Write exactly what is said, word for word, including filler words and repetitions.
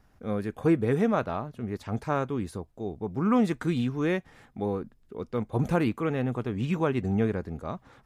어, 이제 거의 매회마다 좀 이제 장타도 있었고, 뭐 물론 이제 그 이후에 뭐 어떤 범타를 이끌어내는 어떤 위기 관리 능력이라든가